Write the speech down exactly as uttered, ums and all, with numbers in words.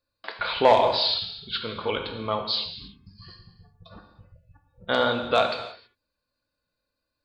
class. I'm just going to call it mouse, and that